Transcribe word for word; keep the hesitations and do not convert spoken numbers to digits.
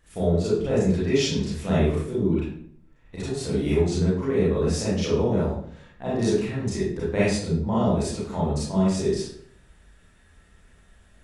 forms a pleasant addition to flavour food. It also yields an agreeable essential oil, and is accounted the best and mildest of common spices.